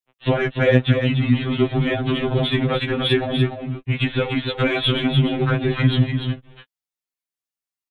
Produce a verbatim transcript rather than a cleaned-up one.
Só repete edite os documentos, eu consigo fazer no segundo. Edição expresso, isso, isso, isso.